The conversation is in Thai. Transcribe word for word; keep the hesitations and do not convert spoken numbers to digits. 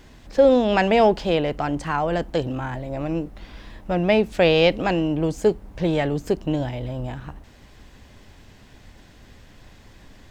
ซึ่งมันไม่โอเคเลยตอนเช้าเวลาตื่นมาอะไรเงี้ยมันมันไม่เฟรชมันรู้สึกเพลียรู้สึกเหนื่อยอะไรเงี้ยค่ะ